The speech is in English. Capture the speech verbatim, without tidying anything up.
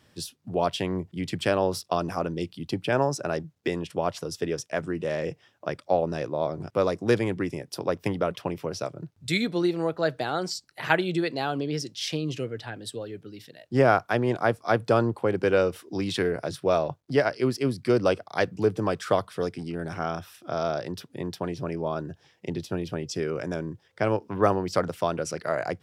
just watching YouTube channels on how to make YouTube channels. And I binged watch those videos every day, like all night long, but like living and breathing it. So like thinking about it twenty-four seven. Do you believe in work-life balance? How do you do it now? And maybe has it changed over time as well, your belief in it? Yeah. I mean, I've, I've done quite a bit of leisure as well. Yeah, it was, it was good. Like I lived in my truck for like a year and a half uh, in, in twenty twenty-one into twenty twenty-two. And then kind of around when we started the fund, I was like, all right, I,